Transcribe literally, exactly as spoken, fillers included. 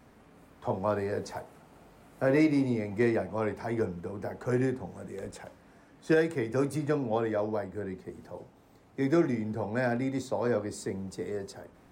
同我哋一齊。喺呢啲年嘅人，我哋睇佢唔到，但係佢都同我哋一齊。所以喺祈禱之中，我哋有為佢哋祈禱，亦都聯同咧呢啲所有嘅聖者一齊。